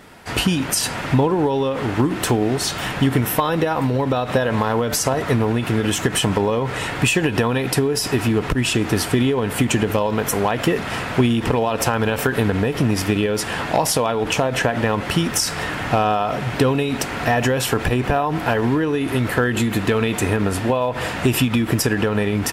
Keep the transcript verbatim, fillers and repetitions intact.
Pete's Motorola Root Tools. You can find out more about that at my website in the link in the description below. Be sure to donate to us if you appreciate this video and future developments like it. We put a lot of time and effort into making these videos. Also, I will try to track down Pete's uh, donate address for PayPal. I really encourage you to donate to him as well if you do consider donating to